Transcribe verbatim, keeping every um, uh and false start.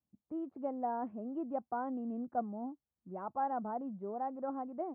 ಇತ್ತೀಚೆಗೆಲ್ಲ ಹೆಂಗಿದ್ಯಪ್ಪ ನಿನ್ ಇನ್ಕಮ್ಮು? ವ್ಯಾಪಾರ ಭಾರಿ ಜೋರಾಗಿರೋ ಹಾಗಿದೆ.